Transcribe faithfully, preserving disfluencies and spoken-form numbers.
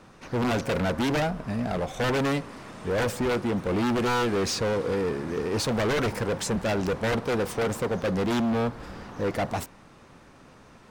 Es una alternativa eh, a los jóvenes de ocio, tiempo libre, de, eso, eh, de esos valores que representa el deporte, de esfuerzo, compañerismo, eh, capacidad.